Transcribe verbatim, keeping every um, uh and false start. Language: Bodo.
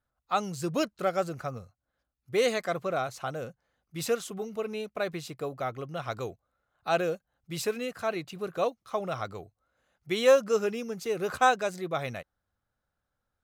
आं जोबोद रागा जोंखाङो! बे हेकारफोरा सानो बिसोर सुबुंफोरनि प्राइभेसिखौ गाग्लोबनो हागौ आरो बिसोरनि खारिथिफोरखौ खावनो हागौ। बेयो गोहोनि मोनसे रोखा गाज्रि बाहायनाय!